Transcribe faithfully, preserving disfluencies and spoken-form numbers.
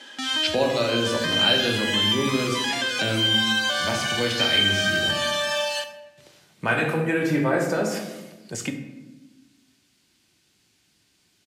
Sportler ist, ob man alt ist, ob man jung ist. Ähm, was bräuchte eigentlich jeder? Meine Community weiß das. Es gibt